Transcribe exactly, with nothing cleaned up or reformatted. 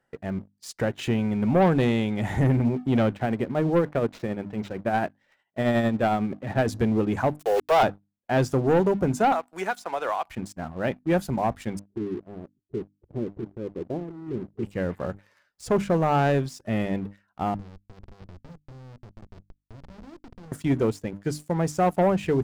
am stretching in the morning and, you know, trying to get my workouts in and things like that. And um, it has been really helpful. But as the world opens up, we have some other options now, right? We have some options to, uh, to, to take care of our body and take care of our social lives and um, a few of those things. Because for myself, I want to share with